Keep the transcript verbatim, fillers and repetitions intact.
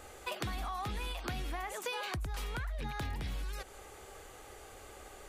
My only, my bestie.